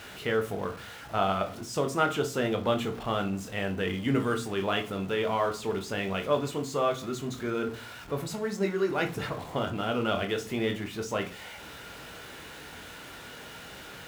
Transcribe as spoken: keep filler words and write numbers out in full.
care for. Uh, so it's not just saying a bunch of puns and they universally like them. They are sort of saying like, oh, this one sucks or this one's good. But for some reason they really like that one. I don't know. I guess teenagers just like